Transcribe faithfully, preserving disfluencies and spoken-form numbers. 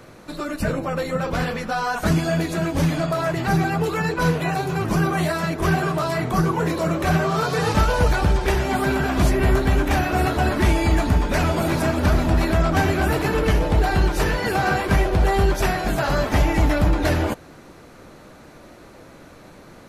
ചെറുപടയുടെ വരവിത സകിലടിച്ചൊരു മുകില പാടി നഗര മുകളിൽ മങ്കിടങ്ങൾ കുലമയായി കുഴലുമായി കൊടുമുടി കൊടുക്കണം